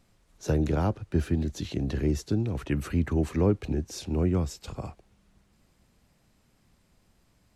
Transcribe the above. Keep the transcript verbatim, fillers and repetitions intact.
Sein Grab befindet sich in Dresden auf dem Friedhof Leubnitz-Neuostra.